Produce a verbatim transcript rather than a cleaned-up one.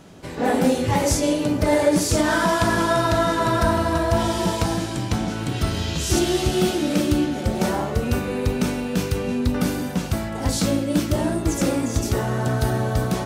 让你开心的笑，心灵的疗愈，它使你更坚强。